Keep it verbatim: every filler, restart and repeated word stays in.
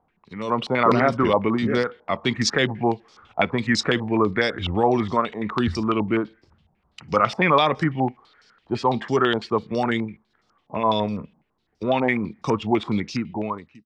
You know what I'm saying? I really do. I believe yeah. that. I think he's capable. I think he's capable of that. His role is going to increase a little bit. But I've seen a lot of people just on Twitter and stuff wanting, um, wanting Coach Woodson to keep going and keep.